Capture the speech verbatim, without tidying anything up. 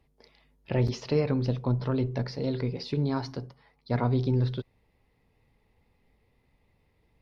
Registreerumisel kontrollitakse eelkõige sünniaastat ja ravikindlustuse.